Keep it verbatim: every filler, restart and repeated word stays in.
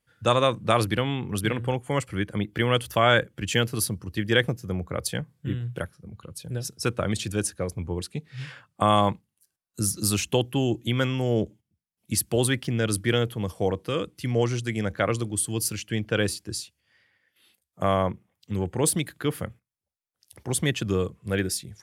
Да, да, да, да, разбирам, разбирам напълно какво имаш предвид. Ами, примерно, ето това е причината да съм против директната демокрация mm. и пряката демокрация. Да. След това, мисля, че двете се казват на български. Mm. А, защото именно използвайки неразбирането на хората, ти можеш да ги накараш да гласуват срещу интересите си. А, но въпросът ми какъв е? Въпросът ми е, че да, нали, да си